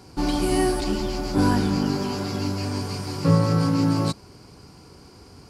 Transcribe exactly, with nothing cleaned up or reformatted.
Beauty,